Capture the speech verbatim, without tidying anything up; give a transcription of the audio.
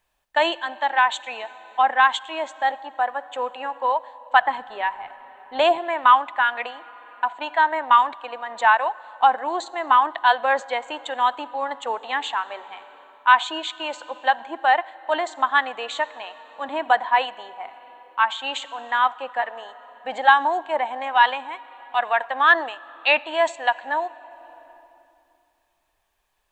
कई अंतर्राष्ट्रीय और राष्ट्रीय स्तर की पर्वत चोटियों को फतह किया है। लेह में माउंट कांगड़ी, अफ्रीका में माउंट किलिमंजारो और रूस में माउंट अल्बर्स जैसी चुनौतीपूर्ण चोटियां शामिल हैं। आशीष की इस उपलब्धि पर पुलिस महानिदेशक ने उन्हें बधाई दी है। आशीष उन्नाव के कर्मी बिजलामऊ के रहने वाले हैं और वर्तमान में एटीएस लखनऊ